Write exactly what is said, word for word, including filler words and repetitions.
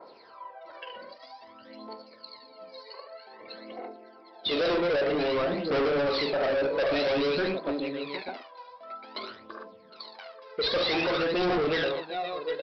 चिल्लर में बैठे नहीं हुआ है, अपने इसको सिंक कर देते हैं।